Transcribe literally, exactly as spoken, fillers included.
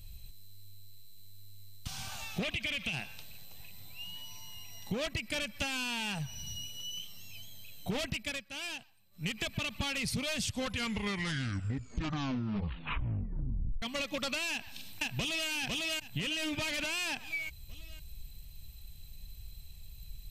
ಕೋಟಿಕರಿತ ಕೋಟಿಕರಿತ ಕೋಟಿಕರಿತ ನಿಟ್ಟಪರಪಾಡಿ ಸುರೇಶ್ ಕೋಟಿ ಕಂಬಳಕೂಟದ ಬಲ್ಲದ ಬಲ್ಲದ ಎಲ್ಲಿ ವಿಭಾಗದ